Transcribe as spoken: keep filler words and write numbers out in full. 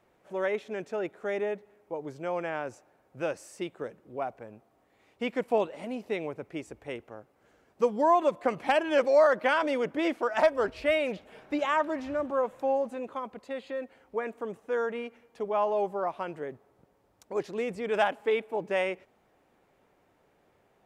exploration until he created what was known as the secret weapon. He could fold anything with a piece of paper. The world of competitive origami would be forever changed. The average number of folds in competition went from thirty to well over one hundred, which leads you to that fateful day